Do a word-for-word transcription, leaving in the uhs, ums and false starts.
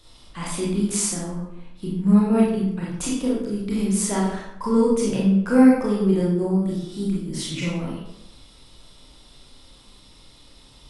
As he did so, he murmured inarticulately to himself, gloating and gurgling with a lonely, hideous joy.